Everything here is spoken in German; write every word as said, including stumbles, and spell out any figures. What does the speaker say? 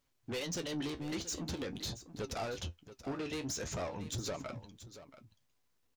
Wer in seinem Leben nichts unternimmt, wird alt, ohne Lebenserfahrung zu sammeln.